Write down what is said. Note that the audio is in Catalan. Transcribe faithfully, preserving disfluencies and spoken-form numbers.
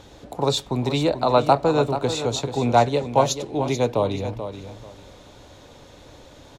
Correspondria a l'etapa d'educació secundària postobligatòria.